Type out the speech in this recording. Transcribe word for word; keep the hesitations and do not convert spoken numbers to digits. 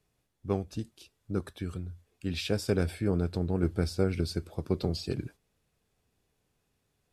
Benthique, nocturne, il chasse à l'affût en attendant le passage de ses proies potentielles.